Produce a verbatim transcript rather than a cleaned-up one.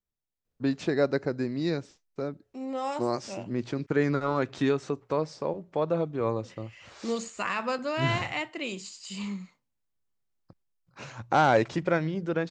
Acabei de chegar da academia, sabe? Nossa, Nossa. meti um treinão aqui, eu só tô só o pó da rabiola só. No sábado é, é triste. Ah, é que pra mim, durante